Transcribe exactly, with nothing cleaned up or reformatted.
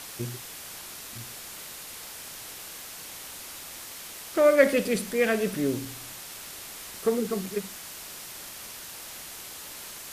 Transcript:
Cosa che ti ispira di più? Come, come-